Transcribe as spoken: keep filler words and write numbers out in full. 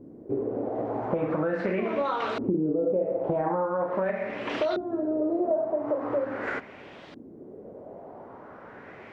Hey Felicity, can you look at camera real quick?